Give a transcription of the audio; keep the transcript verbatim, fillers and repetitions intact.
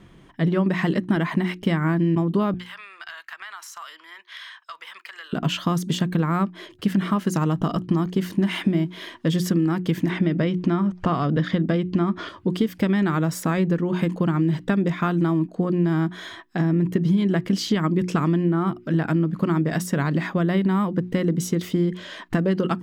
اليوم بحلقتنا رح نحكي عن موضوع بهم كمان الصائمين أو بهم كل الأشخاص بشكل عام، كيف نحافظ على طاقتنا، كيف نحمي جسمنا، كيف نحمي بيتنا، طاقة داخل بيتنا، وكيف كمان على الصعيد الروحي نكون عم نهتم بحالنا ونكون منتبهين لكل شيء عم بيطلع منا، لأنه بيكون عم بيأثر على اللي حوالينا، وبالتالي بيصير في تبادل أكثر